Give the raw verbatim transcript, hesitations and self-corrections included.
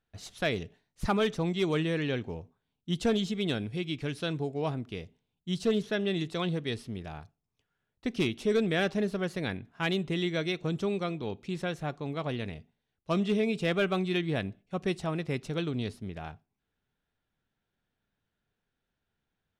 십사일 삼월 정기원래회를 열고 이천이십이년 회기 결산 보고와 함께 이천이십삼년 일정을 협의했습니다. 특히 최근 맨하탄에서 발생한 한인 델리가게 권총 강도 피살 사건과 관련해 범죄 행위 재발 방지를 위한 협회 차원의 대책을 논의했습니다.